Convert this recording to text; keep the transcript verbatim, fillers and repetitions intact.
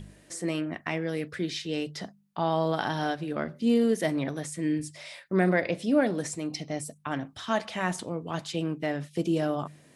Listening, I really appreciate all of your views and your listens. Remember, if you are listening to this on a podcast or watching the video